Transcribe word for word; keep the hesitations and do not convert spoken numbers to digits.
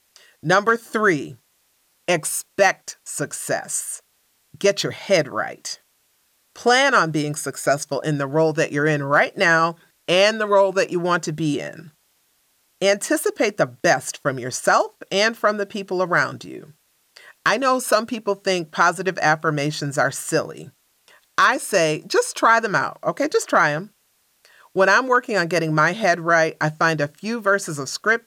Number three, expect success. Get your head right. Plan on being successful in the role that you're in right now and the role that you want to be in. Anticipate the best from yourself and from the people around you. I know some people think positive affirmations are silly. I say, just try them out, okay? Just try them. When I'm working on getting my head right, I find a few verses of script